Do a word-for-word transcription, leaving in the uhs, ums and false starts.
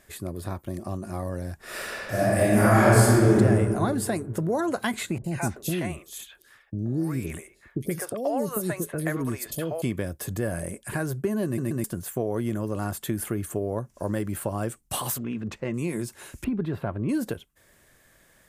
that was happening on our uh, uh, in our house today. And I was saying the world actually has changed, really. Because, because all of the things that everybody is talking about today has been in existence for, you know, the last two, three, four, or maybe five, possibly even ten years. People just haven't used it.